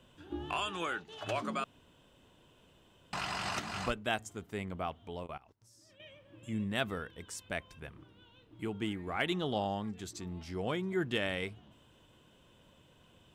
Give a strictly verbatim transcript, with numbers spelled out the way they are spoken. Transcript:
Onward, walkabout. But that's the thing about blowouts. You never expect them. You'll be riding along, just enjoying your day,